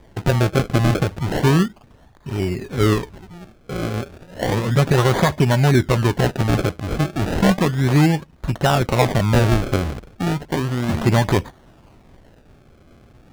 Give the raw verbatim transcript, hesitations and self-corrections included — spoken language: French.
ça ne va pas commencer à pousser, et euh, euh, donc elle ressort au moment où les pommes de terre commencent à pousser, et cinq à dix jours plus tard, elle commence à manger. C'est donc